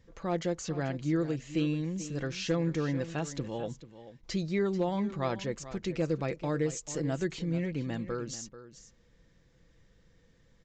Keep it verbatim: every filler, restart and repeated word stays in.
projects around yearly themes that are shown during the festival, to year-long projects put together by artists and other community members.